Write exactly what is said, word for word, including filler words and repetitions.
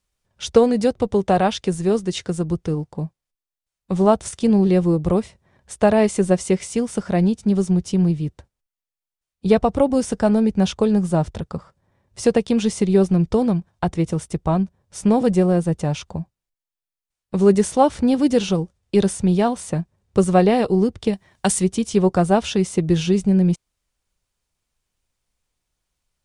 Что он идет по полторашке, звездочка за бутылку. Влад вскинул левую бровь, стараясь изо всех сил сохранить невозмутимый вид. Я попробую сэкономить на школьных завтраках. Все таким же серьезным тоном ответил Степан, снова делая затяжку. Владислав не выдержал и рассмеялся, позволяя улыбке осветить его казавшиеся безжизненными